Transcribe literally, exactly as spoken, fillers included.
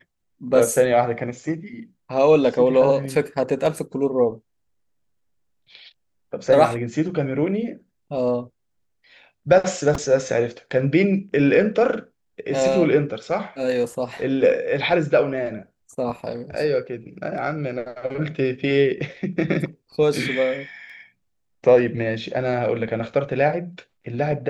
بس بس ثانية واحدة، كان السيتي. هقول لك السيتي اقول خدها له مين؟ فك... هتتقال في الكلور الرابع. طب ثانية واحدة، راح. جنسيته كاميروني. اه. بس بس بس عرفته، كان بين الانتر، السيتي اه. والانتر صح؟ ايوه صح. ال- الحارس ده اونانا. صح يا باشا. ايوه كده يا عم، انا قلت في ايه. خش بقى. طيب ماشي، انا هقول لك، انا اخترت لاعب. اللاعب